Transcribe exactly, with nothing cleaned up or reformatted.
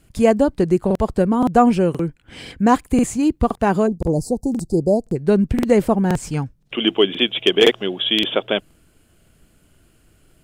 qui adoptent des comportements dangereux. Marc Tessier, porte-parole pour la Sûreté du Québec, donne plus d'informations. Tous les policiers du Québec, mais aussi certains